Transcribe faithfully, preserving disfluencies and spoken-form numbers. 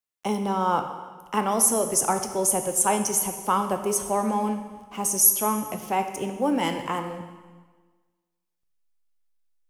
And, uh, and also this article said that scientists have found that this hormone has a strong effect in women, and